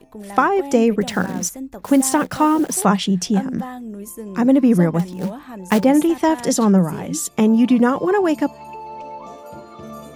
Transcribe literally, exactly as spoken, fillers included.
Five-day returns. Quince.com slash ETM. I'm going to be real with you. Identity theft is on the rise, and you do not want to wake up